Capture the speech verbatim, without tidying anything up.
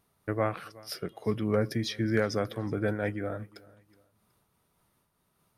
یه وقت کدورتی چیزی ازتون به دل نگیرند.